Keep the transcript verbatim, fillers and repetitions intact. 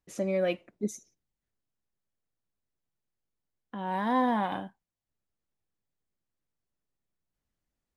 and you're like this. Ah,